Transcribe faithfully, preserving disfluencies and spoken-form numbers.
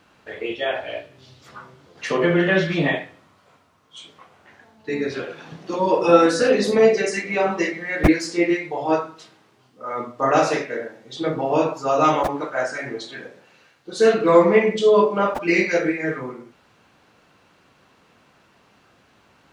दहेजा है, छोटे बिल्डर्स भी हैं। ठीक है सर। तो आ, सर इसमें जैसे कि हम देख रहे हैं रियल एस्टेट एक बहुत आ, बड़ा सेक्टर है, इसमें बहुत ज्यादा अमाउंट का पैसा इन्वेस्टेड है। तो सर गवर्नमेंट जो अपना प्ले कर रही है रोल